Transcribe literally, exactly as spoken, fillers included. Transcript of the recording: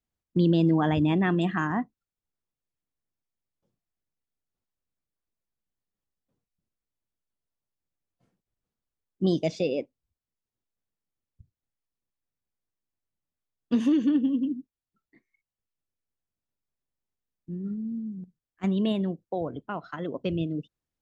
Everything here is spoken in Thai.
มีเมนูอะไรแนะนำไหมคะมีกระเฉดอืมอันนี้เมนูโปรดหรือเปล่าคะหรือว่าเป็นเมนูที่